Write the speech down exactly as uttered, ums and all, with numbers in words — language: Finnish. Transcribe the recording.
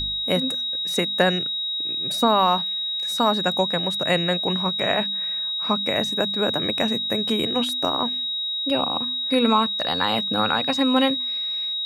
Että sitten saa, saa sitä kokemusta ennen kuin hakee, hakee sitä työtä, mikä sitten kiinnostaa. Joo, kyllä mä ajattelen näin, että ne on aika semmoinen